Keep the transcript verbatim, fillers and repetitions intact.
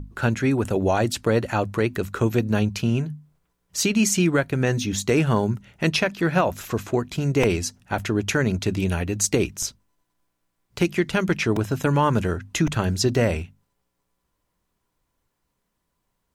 country with a widespread outbreak of COVID nineteen? C D C recommends you stay home and check your health for fourteen days after returning to the United States. Take your temperature with a thermometer two times a day.